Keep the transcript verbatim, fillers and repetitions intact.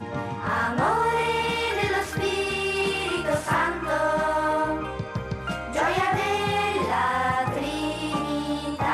Amore dello Spirito Santo, gioia